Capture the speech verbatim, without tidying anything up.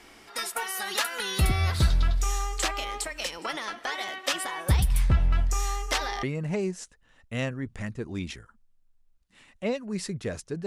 This tastes so yummy, yeah. Twerking, twerking, when I buy the things I like. Be in haste and repent at leisure. And we suggested